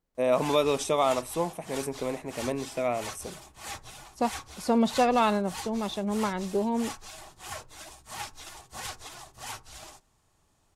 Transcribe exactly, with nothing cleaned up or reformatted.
آه، هم بدأوا يشتغلوا على نفسهم، فاحنا لازم كمان احنا كمان نشتغل على نفسنا. صح، بس هم اشتغلوا على نفسهم عشان هم عندهم